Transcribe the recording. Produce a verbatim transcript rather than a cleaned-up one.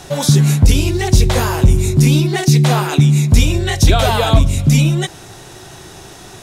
Dina Chikali, Dina Chikali, Dina Chikali, Dina.